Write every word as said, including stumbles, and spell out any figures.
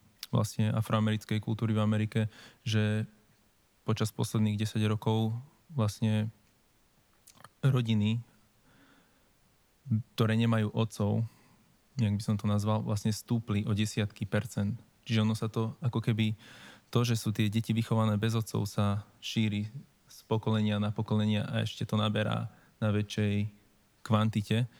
vlastne afroamerickej kultúry v Amerike, že počas posledných desať rokov vlastne rodiny, ktoré nemajú otcov, nejak by som to nazval, vlastne stúpli o desiatky percent. Čiže ono sa to, ako keby to, že sú tie deti vychované bez otcov, sa šíri z pokolenia na pokolenia a ešte to naberá na väčšej kvantite.